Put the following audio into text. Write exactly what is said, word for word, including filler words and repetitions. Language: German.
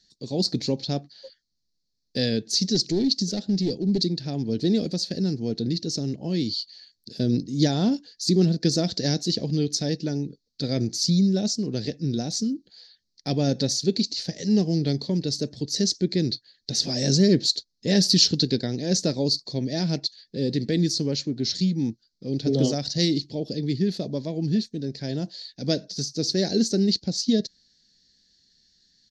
rausgedroppt habe, äh, zieht es durch, die Sachen, die ihr unbedingt haben wollt. Wenn ihr etwas verändern wollt, dann liegt es an euch. Ähm, ja, Simon hat gesagt, er hat sich auch eine Zeit lang dran ziehen lassen oder retten lassen, aber dass wirklich die Veränderung dann kommt, dass der Prozess beginnt, das war er selbst. Er ist die Schritte gegangen, er ist da rausgekommen, er hat äh, dem Benny zum Beispiel geschrieben und hat genau. gesagt, hey, ich brauche irgendwie Hilfe, aber warum hilft mir denn keiner? Aber das, das wäre ja alles dann nicht passiert,